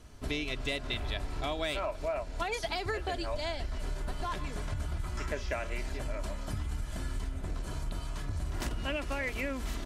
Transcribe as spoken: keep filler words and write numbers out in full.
being a dead ninja. Oh, wait. Oh, well. Why is everybody dead? I got you. Because God hates you. I don't know. I'm gonna fire you.